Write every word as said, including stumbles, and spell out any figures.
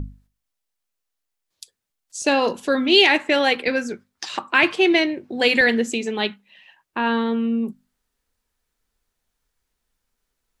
So for me, I feel like it was, I came in later in the season, like, um,